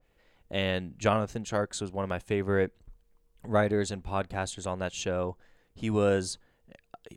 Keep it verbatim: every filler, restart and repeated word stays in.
And Jonathan Tjarks was one of my favorite writers and podcasters on that show. He was